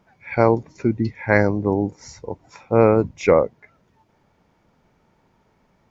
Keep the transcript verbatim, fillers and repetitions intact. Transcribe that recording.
held to the handles of her jug.